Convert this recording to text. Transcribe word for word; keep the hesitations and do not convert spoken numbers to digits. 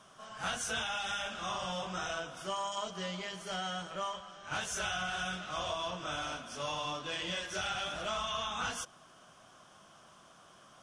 حسن آمد زاده زهرا، حسن آمد زاده زهرا.